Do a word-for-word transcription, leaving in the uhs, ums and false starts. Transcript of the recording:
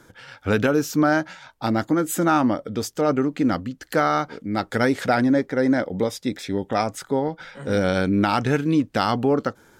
Hledali jsme a nakonec se nám dostala do ruky nabídka na kraj chráněné krajinné oblasti Křivoklátsko, uh-huh. nádherný tábor, tak